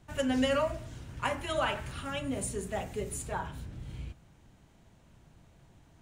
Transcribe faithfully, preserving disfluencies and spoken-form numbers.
In the middle, I feel like kindness is that good stuff.